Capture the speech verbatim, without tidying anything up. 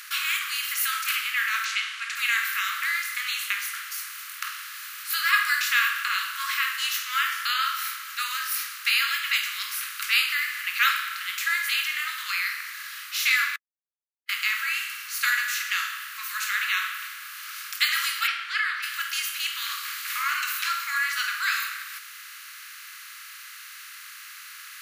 and we facilitated introduction between our founders and these experts. So that workshop uh, will have each one of those Vail individuals, a banker, an accountant, an insurance agent, and a lawyer, share that every startup should know before starting out. And then we quite literally put these people on the four corners of the room